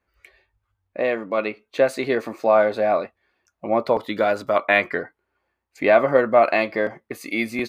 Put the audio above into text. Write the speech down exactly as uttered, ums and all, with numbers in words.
Hey everybody, Jesse here from Flyers Alley. I want to talk to you guys about Anchor. If you haven't heard about Anchor, it's the easiest